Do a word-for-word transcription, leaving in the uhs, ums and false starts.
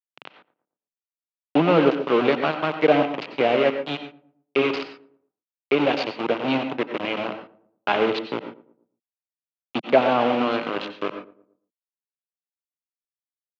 Uno de los problemas más grandes que hay aquí es el aseguramiento que tenemos a esto y cada uno de nuestros